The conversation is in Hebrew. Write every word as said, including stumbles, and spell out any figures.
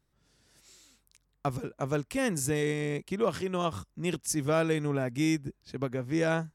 אבל, אבל כן, זה כאילו הכי נוח, ניר ציווה עלינו להגיד שבגביע